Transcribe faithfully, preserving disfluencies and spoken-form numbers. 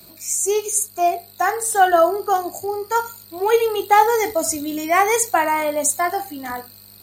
Existe tan solo un conjunto muy limitado de posibilidades para el estado final.